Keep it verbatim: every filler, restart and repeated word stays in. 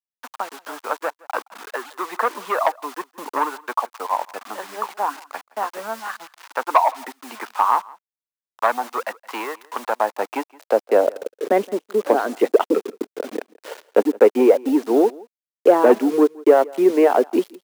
Also, wir könnten hier auch so sitzen, ohne dass wir Kopfhörer aufsetzen. Das ist wahr. Ja, will man machen. Das ist aber auch ein bisschen die Gefahr, weil man so erzählt und dabei vergisst, dass der Menschen zuhören jetzt andere. Das ist bei dir ja eh so, ja. Weil du musst ja viel mehr als ich